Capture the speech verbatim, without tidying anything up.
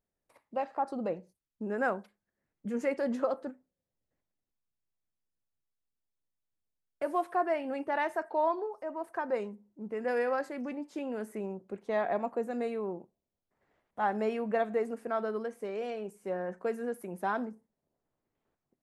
vai ficar tudo bem. Entendeu? De um jeito ou de outro, eu vou ficar bem. Não interessa como, eu vou ficar bem. Entendeu? Eu achei bonitinho, assim, porque é é uma coisa meio, ah, meio gravidez no final da adolescência, coisas assim, sabe?